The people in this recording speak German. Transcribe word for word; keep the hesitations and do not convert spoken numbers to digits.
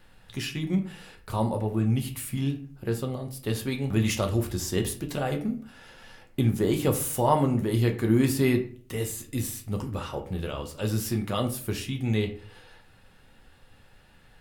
geschrieben, kam aber wohl nicht viel Resonanz. Deswegen will die Stadt Hof das selbst betreiben. In welcher Form und welcher Größe, das ist noch überhaupt nicht raus. Also es sind ganz verschiedene